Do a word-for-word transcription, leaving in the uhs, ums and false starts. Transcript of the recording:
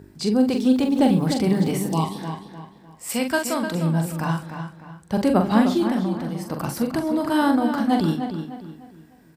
自分で聞いてみたりもしてるんですが、生活音といいますか、例えばファンヒーターの音ですとか、そういったものがあのかなり